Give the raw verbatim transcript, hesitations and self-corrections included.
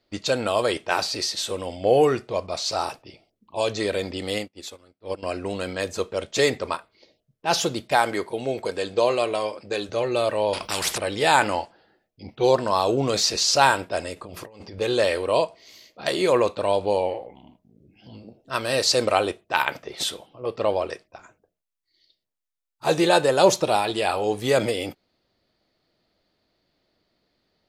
diciannove i tassi si sono molto abbassati. Oggi i rendimenti sono intorno all'uno virgola cinque per cento, ma il tasso di cambio comunque del dollaro, del dollaro australiano intorno a uno virgola sessanta nei confronti dell'euro, io lo trovo, a me sembra allettante, insomma, lo trovo allettante. Al di là dell'Australia, ovviamente,